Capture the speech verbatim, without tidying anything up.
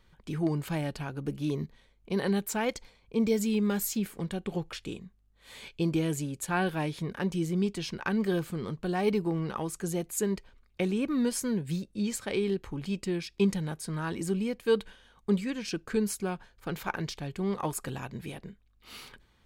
die hohen Feiertage begehen, in einer Zeit, in der sie massiv unter Druck stehen, in der sie zahlreichen antisemitischen Angriffen und Beleidigungen ausgesetzt sind, erleben müssen, wie Israel politisch international isoliert wird und jüdische Künstler von Veranstaltungen ausgeladen werden.